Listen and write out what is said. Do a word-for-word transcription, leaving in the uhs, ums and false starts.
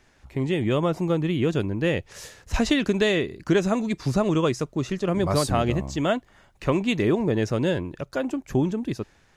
굉장히 위험한 순간들이 이어졌는데 사실 근데 그래서 한국이 부상 우려가 있었고 실제로 한 명 부상을 당하긴 했지만 경기 내용 면에서는 약간 좀 좋은 점도 있었죠.